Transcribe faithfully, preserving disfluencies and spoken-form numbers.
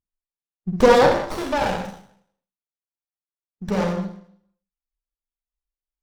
Go to bed. Go.